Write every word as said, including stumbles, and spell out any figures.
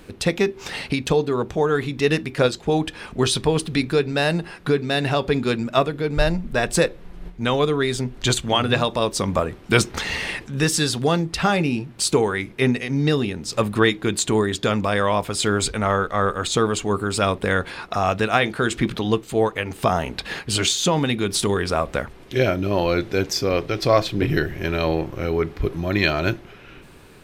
a ticket. He told the reporter he did it because, quote, we're supposed to be good men, good men helping good other good men. That's it. No other reason. Just wanted to help out somebody. This, this is one tiny story in, in millions of great, good stories done by our officers and our, our, our service workers out there uh, that I encourage people to look for and find. Because there's so many good stories out there. Yeah, no, that's uh, that's awesome to hear. You know, I would put money on it.